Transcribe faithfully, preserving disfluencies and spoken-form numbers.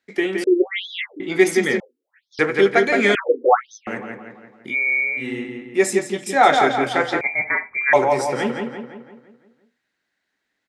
tem investimento. Porque ele está ganhando. Né? E, e, e assim, o que, que você acha? O chat fala disso também?